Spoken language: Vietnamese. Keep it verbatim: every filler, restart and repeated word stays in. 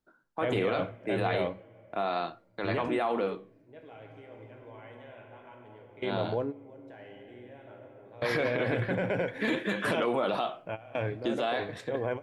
khó Em chịu hiểu, lắm thì em lại hiểu. ờ, lại nhất không đi đâu được. nhất là khi mà mình ăn ngoài nha, đang ăn thì nhiều khi mà Ờ. muốn muốn chạy đi á, là nó cũng hơi Đúng rồi đó, à, nó chính nó cũng xác. nó cũng hơi